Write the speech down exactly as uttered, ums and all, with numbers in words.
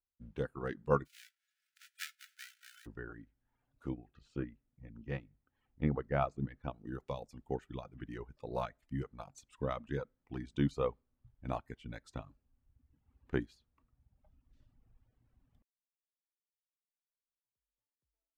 decorate vertically. Very cool to see in game. Anyway, guys, leave me a comment with your thoughts. And of course, if you like the video, hit the like. If you have not subscribed yet, please do so. And I'll catch you next time. Peace.